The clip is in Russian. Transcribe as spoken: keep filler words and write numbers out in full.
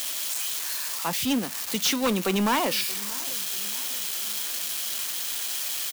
Афина, ты чего не понимаешь?